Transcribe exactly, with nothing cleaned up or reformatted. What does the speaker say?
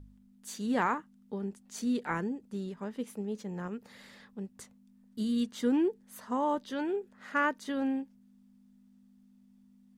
Chia und Ji-an, die häufigsten Mädchennamen. Und Ijun, Seo-jun, Ha-jun,